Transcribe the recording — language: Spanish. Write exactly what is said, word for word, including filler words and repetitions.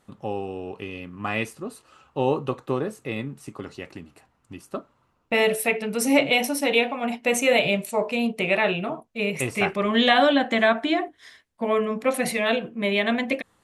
o eh, maestros o doctores en psicología clínica. ¿Listo? Perfecto, entonces eso sería como una especie de enfoque integral, ¿no? Este, por Exacto. un lado, la terapia con un profesional medianamente